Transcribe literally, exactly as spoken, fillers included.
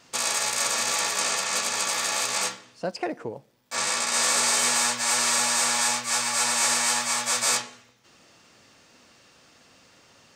So that's kind of cool.